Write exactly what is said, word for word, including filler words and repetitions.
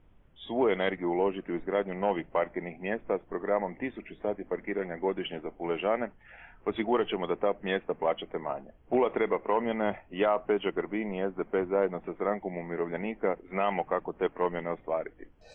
svu energiju uložiti u izgradnju novih parkirnih mjesta s programom tisuću sati parkiranja godišnje za Puležane, osigurat ćemo da ta mjesta plaćate manje. Pula treba promjene, ja, Peđa Grbin i S D P zajedno sa strankom umirovljenika znamo kako te promjene ostvariti.